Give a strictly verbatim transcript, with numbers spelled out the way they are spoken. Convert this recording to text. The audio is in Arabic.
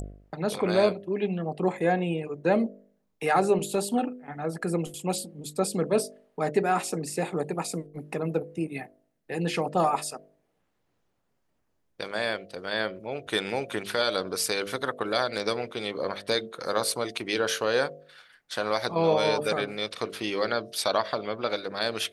الناس كلها تمام. بتقول ان مطروح يعني قدام هي عايزه مستثمر، يعني عايزه كذا مستثمر مستثمر بس، وهتبقى احسن من الساحل وهتبقى احسن من الكلام ده بكتير يعني، لان شواطئها احسن. تمام تمام، ممكن ممكن فعلا، بس هي الفكرة كلها ان ده ممكن يبقى محتاج راس مال كبيرة شوية عشان الواحد ان هو اه اه يقدر فعلا. ان يدخل فيه، وانا بصراحة المبلغ اللي معايا مش